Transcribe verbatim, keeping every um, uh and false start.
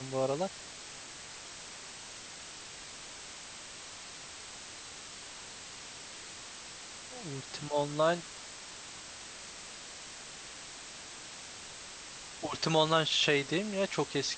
bu aralar. Ultima Online Ultima Online şey değil mi ya? Çok eski.